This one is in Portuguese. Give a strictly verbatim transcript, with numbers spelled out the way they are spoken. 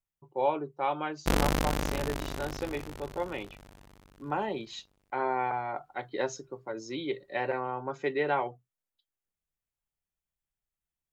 polo e tal, mas na fazenda, distância mesmo totalmente. Mas a, a essa que eu fazia era uma federal.